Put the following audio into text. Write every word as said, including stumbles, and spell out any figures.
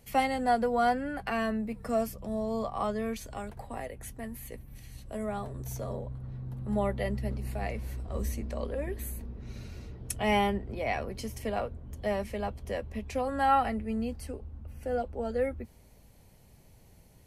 find another one um, because all others are quite expensive around, so more than twenty-five Aussie dollars. And yeah, we just fill out uh, fill up the petrol now, and we need to fill up water.